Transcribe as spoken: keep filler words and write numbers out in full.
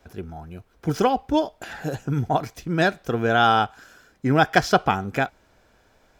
matrimonio. Purtroppo Mortimer troverà in una cassapanca